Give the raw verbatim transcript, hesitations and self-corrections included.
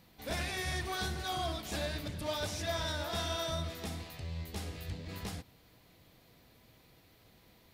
Vengo anoche me toalla.